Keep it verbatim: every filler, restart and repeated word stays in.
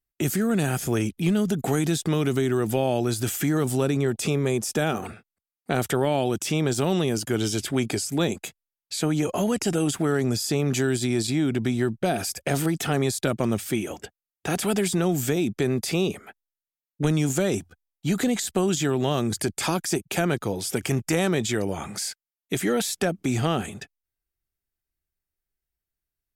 If you're an athlete, you know the greatest motivator of all is the fear of letting your teammates down. After all, a team is only as good as its weakest link. So you owe it to those wearing the same jersey as you to be your best every time you step on the field. That's why there's no vape in team. When you vape, you can expose your lungs to toxic chemicals that can damage your lungs. If you're a step behind,